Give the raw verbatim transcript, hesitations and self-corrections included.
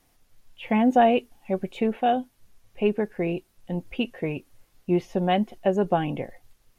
Transite, hypertufa, papercrete, and petecrete use cement as a binder.